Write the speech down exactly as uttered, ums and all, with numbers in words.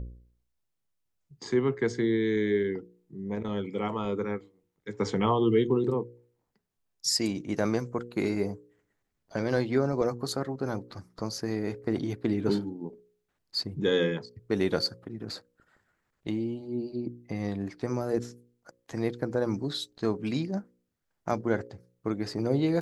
Sí, porque así menos el drama de tener estacionado el vehículo y todo. Sí, y también porque al menos yo no conozco esa ruta en auto, entonces es, pe- y es peligroso. Uh, Sí, ya, ya, ya. es peligroso, es peligroso. Y el tema de tener que andar en bus te obliga a apurarte, porque si no llegas